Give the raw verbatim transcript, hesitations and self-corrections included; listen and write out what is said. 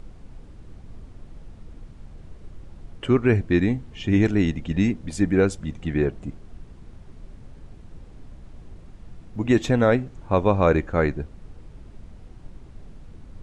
Tur rehberi şehirle ilgili bize biraz bilgi verdi. Bu geçen ay hava harikaydı.